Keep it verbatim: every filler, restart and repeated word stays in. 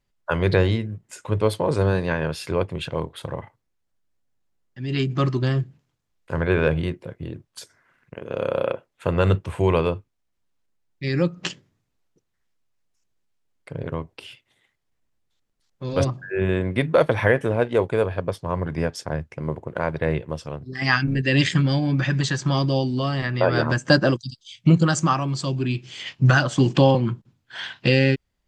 أمير عيد كنت بسمعه زمان يعني، بس دلوقتي مش قوي بصراحة. أمير عيد برضو جامد. أمير عيد أكيد أكيد. آه، فنان الطفولة ده. كايروكي. كايروكي. بس اه. آه، جيت بقى في الحاجات الهادية وكده، بحب أسمع عمرو دياب ساعات لما بكون قاعد رايق مثلا. لا يا عم، ده رخم أوي، ما بحبش أسمعه ده والله، لا يعني يا ب- عم. بستثقله كده. ممكن أسمع رامي صبري، بهاء سلطان. إيه.